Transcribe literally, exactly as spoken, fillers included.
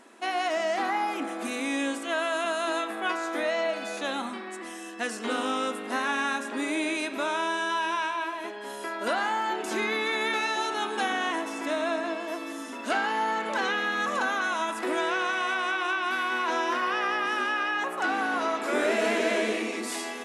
Here's the frustrations as love passed me by, until the master heard my heart's cry for grace.